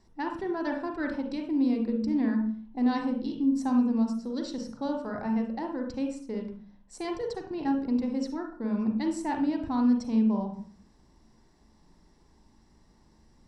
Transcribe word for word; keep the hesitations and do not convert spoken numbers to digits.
After Mother Hubbard had given me a good dinner, and I had eaten some of the most delicious clover I have ever tasted, Santa took me up into his workroom and sat me upon the table.